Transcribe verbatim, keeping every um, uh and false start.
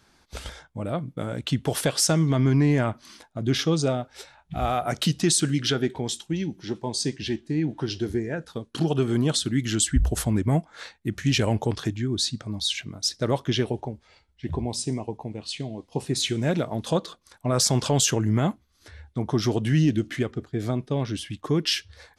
Voilà, euh, qui, pour faire simple, m'a mené à, à deux choses, à, à, à quitter celui que j'avais construit ou que je pensais que j'étais ou que je devais être pour devenir celui que je suis profondément. Et puis, j'ai rencontré Dieu aussi pendant ce chemin. C'est alors que j'ai, recon- j'ai commencé ma reconversion professionnelle, entre autres, en la centrant sur l'humain. Donc aujourd'hui, et depuis à peu près vingt ans, je suis coach